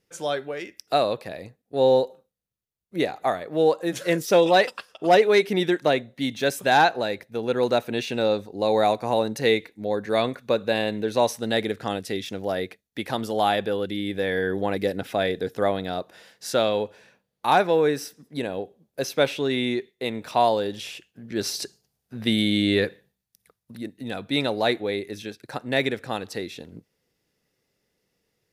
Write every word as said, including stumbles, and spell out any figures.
It's lightweight. Oh, okay. Well, yeah. All right. Well, it, and so light lightweight can either like be just that, like the literal definition of lower alcohol intake, more drunk. But then there's also the negative connotation of like becomes a liability. They want to get in a fight. They're throwing up. So I've always, you know, especially in college, just the, you, you know, being a lightweight is just a negative connotation.